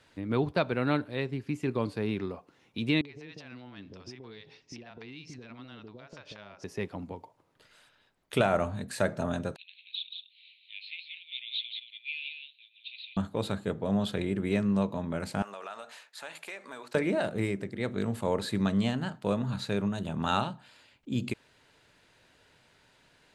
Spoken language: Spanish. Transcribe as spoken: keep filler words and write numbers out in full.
Eh, me gusta, pero no es difícil conseguirlo. Y tiene que ser hecha en el momento, ¿sí? Porque si la pedís y te la mandan a tu casa, ya se seca un poco. Claro, exactamente. Más cosas que podemos seguir viendo, conversando, hablando. ¿Sabes qué? Me gustaría, y te quería pedir un favor, si mañana podemos hacer una llamada y que